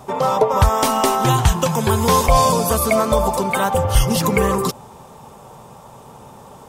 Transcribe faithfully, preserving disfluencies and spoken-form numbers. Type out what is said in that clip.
Yeah, tô com uma nova rosa, assinando novo contrato. Uns comeram